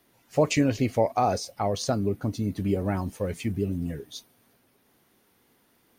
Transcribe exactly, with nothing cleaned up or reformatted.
Fortunately for us, our sun will continue to be around for a few billion years.